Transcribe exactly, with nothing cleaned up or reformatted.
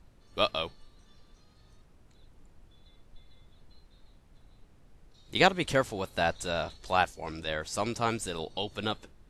Uh-oh. You gotta be careful with that uh, platform there. Sometimes it'll open up